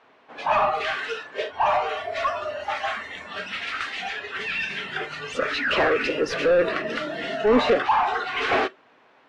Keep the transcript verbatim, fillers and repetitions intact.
Such a character, this bird, won't you?